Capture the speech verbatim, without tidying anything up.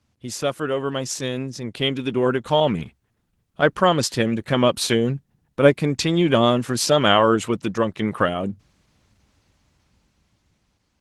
He suffered over my sins and came to the door to call me. I promised him to come up soon, but I continued on for some hours with the drunken crowd.